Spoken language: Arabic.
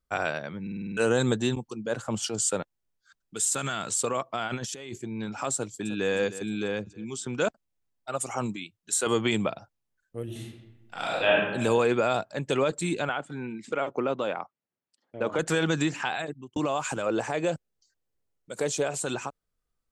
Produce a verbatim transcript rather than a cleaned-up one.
آه، من ريال مدريد ممكن بقى خمستاشر سنه. بس انا الصراحه انا شايف ان اللي حصل في ال في ال في الموسم ده انا فرحان بيه لسببين بقى. قول لي. آه، اللي هو ايه بقى، انت دلوقتي انا عارف ان الفرقه كلها ضايعه. لو اه. كانت ريال مدريد حققت بطوله واحده ولا حاجه ما كانش هيحصل اللي حصل